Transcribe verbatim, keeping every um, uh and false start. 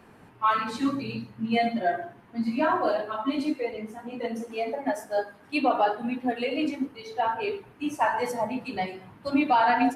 आणि शेवटी नियंत्रण, म्हणजे यावर आपले जे पेरेंट्स आहेत त्यांचं नियंत्रण असतं की बाबा तुम्ही ठरलेली जी उद्दिष्ट आहे ती साध्य झाली की नाही. तुम्ही बारावी